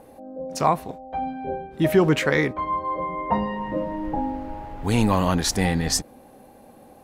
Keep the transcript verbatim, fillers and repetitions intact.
It's awful. You feel betrayed. We ain't gonna understand this.